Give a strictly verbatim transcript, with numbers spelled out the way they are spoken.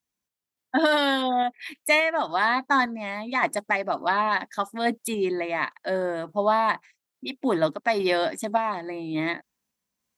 เออ เจ๊แบบว่าตอนเนี้ยอยากจะไปแบบว่า คัฟเวอร์ จีนเลยอะ เออ เพราะว่าญี่ปุ่นเราก็ไปเยอะใช่เปล่า อะไรอย่างเงี้ย